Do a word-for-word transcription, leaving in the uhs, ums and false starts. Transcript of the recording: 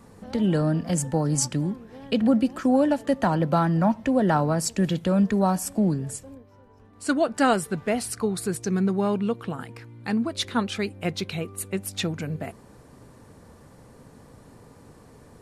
to learn as boys do, it would be cruel of the Taliban not to allow us to return to our schools. So what does the best school system in the world look like? And which country educates its children best?